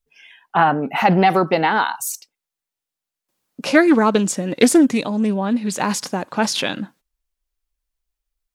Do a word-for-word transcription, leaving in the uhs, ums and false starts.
um, had never been asked. Carrie Robinson isn't the only one who's asked that question.